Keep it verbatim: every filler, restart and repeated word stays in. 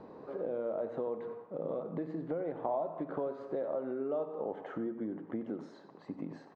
uh, I thought uh, this is very hard because there are a lot of tribute Beatles C Ds.